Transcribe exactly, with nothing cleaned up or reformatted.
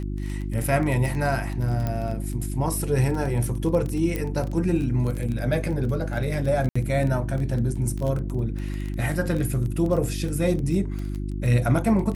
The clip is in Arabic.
يعني فاهم يعني احنا احنا في مصر هنا يعني في اكتوبر دي انت كل الم... الاماكن اللي بقولك عليها اللي هي امريكانا وكابيتال بيزنس بارك والحتت اللي في اكتوبر وفي الشيخ زايد دي اماكن من كتر